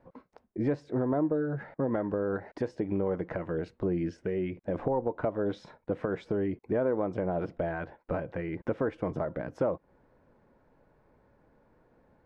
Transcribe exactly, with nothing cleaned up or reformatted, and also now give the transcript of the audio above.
Just remember, remember, just ignore the covers, please. They have horrible covers, the first three. The other ones are not as bad, but they the first ones are bad. So,